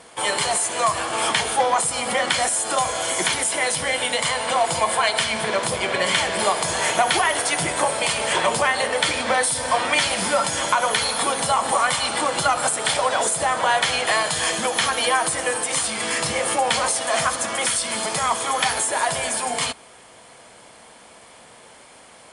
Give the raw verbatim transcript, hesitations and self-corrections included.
And let's not, before I see red, let's stop. If this hair's ready to end off, my fine keeping and put him in a headlock. Now why did you pick on me? And why let the reverse shoot on me? Look, I don't need good luck, but I need good luck. That's a girl that will stand by me. And look, honey, I didn't diss you. Therefore, I shouldn't have to miss you. But now I feel like Saturday's all week.